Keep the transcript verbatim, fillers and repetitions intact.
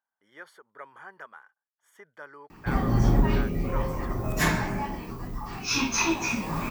यस ब्रह्माण्डमा सिद्धलोक नामक